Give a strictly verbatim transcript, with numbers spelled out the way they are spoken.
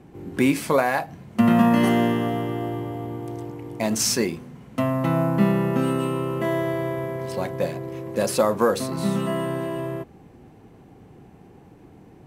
B flat, and C. It's like that. That's our verses.